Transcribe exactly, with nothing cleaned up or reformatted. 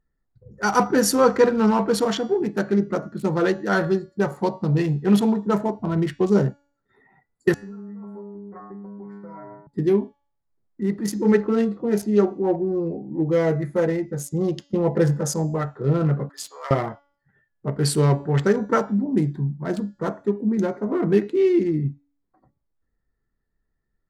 A, a pessoa, querendo ou não, a pessoa acha bonito aquele prato. A pessoa vai lá e às vezes tira foto também. Eu não sou muito de tirar foto, não, mas minha esposa é. E assim, uma foto do prato tem que postar, entendeu? E principalmente quando a gente conhece algum, algum lugar diferente, assim, que tem uma apresentação bacana para a pessoa, pra pessoa postar, e um prato bonito. Mas o prato que eu comi lá estava meio que.